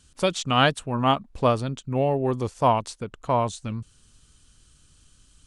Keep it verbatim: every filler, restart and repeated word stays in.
Such nights were not pleasant, nor were the thoughts that caused them.